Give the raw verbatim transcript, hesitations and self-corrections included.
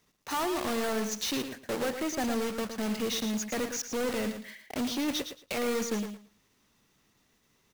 Palm oil is cheap, but workers on illegal plantations get exploited, and huge areas of